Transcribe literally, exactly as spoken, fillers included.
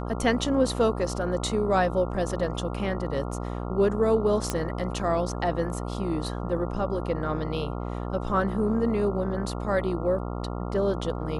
Attention was focused on the two rival presidential candidates, Woodrow Wilson and Charles Evans Hughes, the Republican nominee, upon whom the new Women's Party worked diligently